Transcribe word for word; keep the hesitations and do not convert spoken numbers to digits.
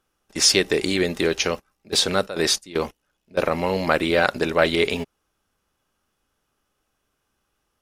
veintisiete y veintiocho de Sonata de Estío, de Ramón María del Valle Inclán.